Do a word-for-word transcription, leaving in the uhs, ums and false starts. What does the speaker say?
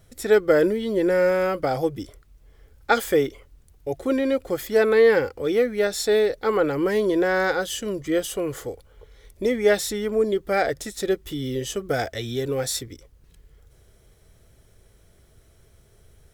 tire baanu yi nyinaa baa hɔ bi. Afei, Ɔkunni ne Kofi Annan a ɔyɛ wiase amanaman nyinaa asomdwoe somfo ne wiase yi mu nipa atitire pii nso baa ayie no ase bi.